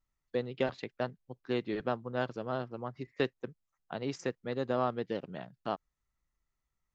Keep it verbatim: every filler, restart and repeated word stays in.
beni gerçekten mutlu ediyor. Ben bunu her zaman her zaman hissettim. Hani hissetmeye de devam ederim yani. Sağ